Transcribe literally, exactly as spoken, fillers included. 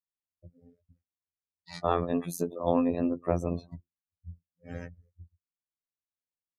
I'm interested only in the present.